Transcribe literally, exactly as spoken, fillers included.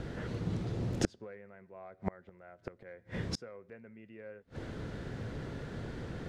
Display inline block, margin left, okay. So then the media